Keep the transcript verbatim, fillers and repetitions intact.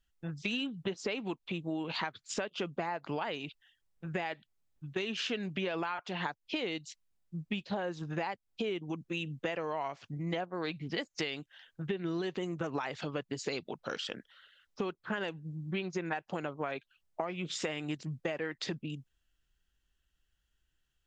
these disabled people have such a bad life that they shouldn't be allowed to have kids, because that kid would be better off never existing than living the life of a disabled person. So it kind of brings in that point of like, are you saying it's better to be